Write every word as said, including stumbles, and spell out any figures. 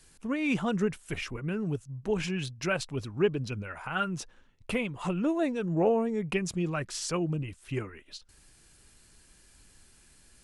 Three hundred fishwomen, with bushes dressed with ribbons in their hands, came hallooing and roaring against me like so many furies.